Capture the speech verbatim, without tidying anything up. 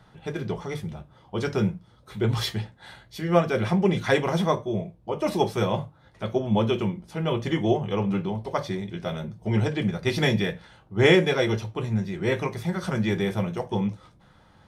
해드리도록 하겠습니다. 어쨌든 그 멤버십에 십이만 원짜리를 한 분이 가입을 하셔갖고 어쩔 수가 없어요. 일단 그 부분 먼저 좀 설명을 드리고 여러분들도 똑같이 일단은 공유를 해드립니다. 대신에 이제 왜 내가 이걸 적분했는지 왜 그렇게 생각하는지에 대해서는 조금